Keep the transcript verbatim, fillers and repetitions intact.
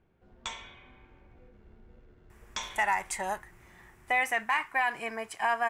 that I took. There's a background image of